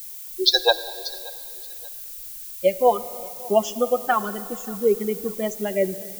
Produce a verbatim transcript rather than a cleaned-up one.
এখন প্রশ্ন করতে আমাদেরকে শুধু এখানে একটু প্যাচ লাগাই দিতে